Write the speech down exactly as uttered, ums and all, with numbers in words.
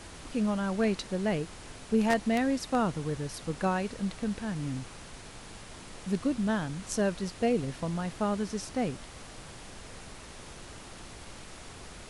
Walking on our way to the lake, we had Mary's father with us for guide and companion. The good man served as bailiff on my father's estate.